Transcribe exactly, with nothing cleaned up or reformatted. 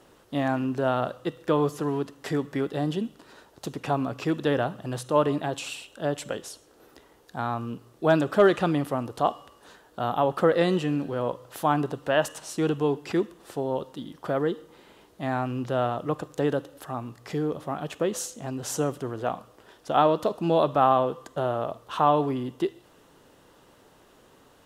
And uh, it goes through the Cube build engine to become a Cube data and stored in Edge, Edge base. Um, when the query comes in from the top, uh, our query engine will find the best suitable cube for the query and uh, look up data from Cube from Edge base and serve the result. So I will talk more about uh, how we did